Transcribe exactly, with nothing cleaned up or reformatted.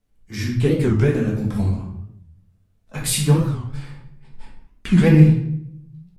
J'eus quelque peine à la comprendre. Accident? Pyrénées?